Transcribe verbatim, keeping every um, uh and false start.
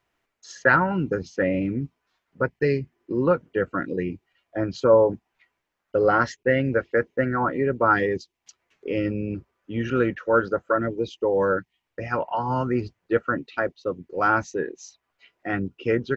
sound the same, but they look differently. And so the last thing, the fifth thing I want you to buy is in usually towards the front of the store, they have all these different types of glasses, and kids are